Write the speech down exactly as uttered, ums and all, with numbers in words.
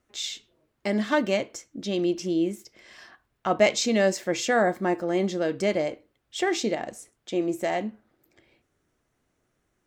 and hug it, Jamie teased. I'll bet she knows for sure if Michelangelo did it. Sure she does, Jamie said.